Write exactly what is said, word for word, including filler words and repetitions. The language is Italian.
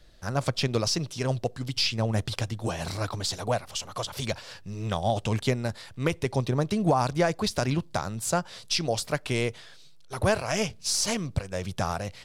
Anna facendola sentire un po' più vicina a un'epica di guerra, come se la guerra fosse una cosa figa. No, Tolkien mette continuamente in guardia e questa riluttanza ci mostra che la guerra è sempre da evitare,